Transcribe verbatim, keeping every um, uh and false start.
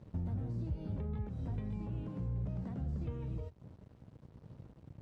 楽しい楽しい楽しい